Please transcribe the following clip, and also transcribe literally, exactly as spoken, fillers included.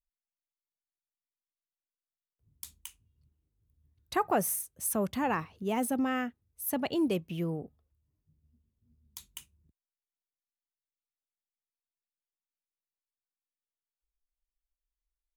Takwas sau tara ya zama saba'in da biyu.